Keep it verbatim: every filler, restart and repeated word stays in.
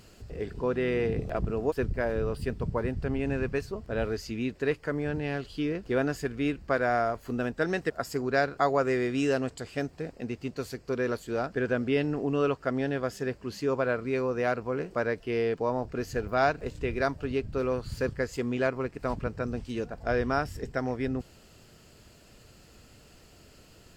El CORE aprobó cerca de doscientos cuarenta millones de pesos para recibir tres camiones aljibe que van a servir para fundamentalmente asegurar agua de bebida a nuestra gente en distintos sectores de la ciudad, pero también uno de los camiones va a ser exclusivo para riego de árboles para que podamos preservar este gran proyecto de los cerca de cien mil árboles que estamos plantando en Quillota. Además, estamos viendo un